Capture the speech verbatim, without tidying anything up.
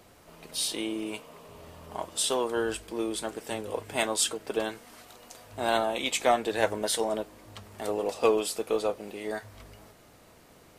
You can see all the silvers, blues, and everything, all the panels sculpted in. And then uh, each gun did have a missile in it, and a little hose that goes up into here.